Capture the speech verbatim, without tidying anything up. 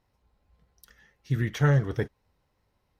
He returned with a